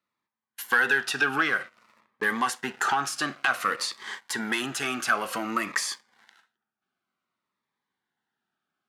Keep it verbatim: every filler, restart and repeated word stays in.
Further to the rear, there must be constant efforts to maintain telephone links.